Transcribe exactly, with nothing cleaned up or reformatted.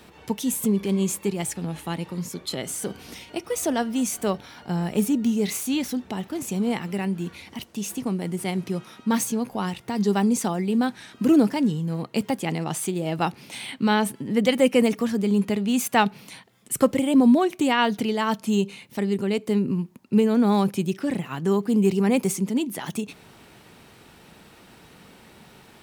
pochissimi pianisti riescono a fare con successo, e questo l'ha visto uh, esibirsi sul palco insieme a grandi artisti come ad esempio Massimo Quarta, Giovanni Sollima, Bruno Canino e Tatiana Vassilieva. Ma vedrete che nel corso dell'intervista scopriremo molti altri lati, fra virgolette, meno noti di Corrado, quindi rimanete sintonizzati.